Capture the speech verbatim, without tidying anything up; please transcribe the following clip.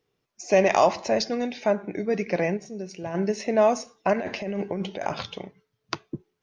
Seine Aufzeichnungen fanden über die Grenzen des Landes hinaus Anerkennung und Beachtung.